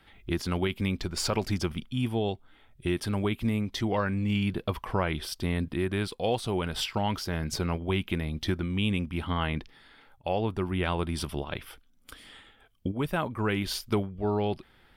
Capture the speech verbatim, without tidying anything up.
It's an awakening to the subtleties of evil. It's an awakening to our need of Christ. And it is also, in a strong sense, an awakening to the meaning behind all of the realities of life. Without grace, the world